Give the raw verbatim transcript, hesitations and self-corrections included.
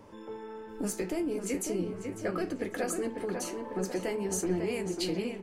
Воспитание детей – какой-то прекрасный путь. Воспитание сыновей и дочерей